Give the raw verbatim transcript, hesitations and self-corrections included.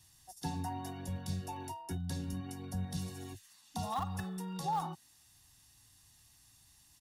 Walk, walk.